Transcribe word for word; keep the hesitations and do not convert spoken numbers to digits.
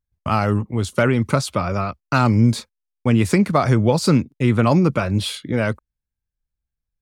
I was very impressed by that. And when you think about who wasn't even on the bench, you know,